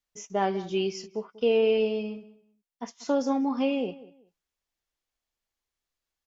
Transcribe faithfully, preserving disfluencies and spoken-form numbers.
necessidade disso, porque as pessoas vão morrer.